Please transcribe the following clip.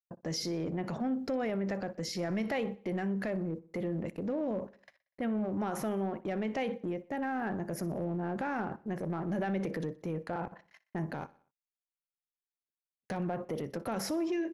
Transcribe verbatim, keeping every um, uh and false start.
ったし、なんか本当は辞めたかったし、辞めたいって何回も言ってるんだけど、でもまあその辞めたいって言ったら、なんかそのオーナーがなんかまあなだめてくるっていうか、なんか頑張ってるとか、そういう